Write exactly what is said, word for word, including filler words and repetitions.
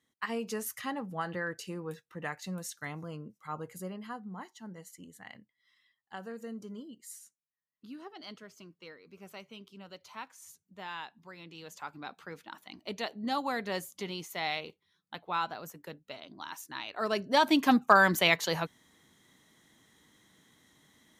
I just kind of wonder, too, with production was scrambling, probably because they didn't have much on this season other than Denise. You have an interesting theory because I think, you know, the text that Brandi was talking about proved nothing. It do- Nowhere does Denise say, like, wow, that was a good bang last night. Or, like, nothing confirms they actually hooked.